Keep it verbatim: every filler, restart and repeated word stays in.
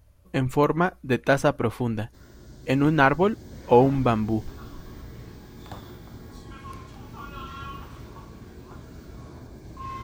en forma de taza profunda, en un árbol o un bambú.